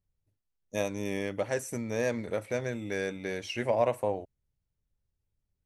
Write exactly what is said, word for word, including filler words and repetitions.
يعني بحس ان هي من الافلام اللي اللي شريف عرفة